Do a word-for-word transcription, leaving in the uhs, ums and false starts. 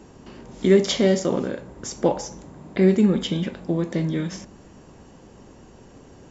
either chess or the sports everything will change what over ten years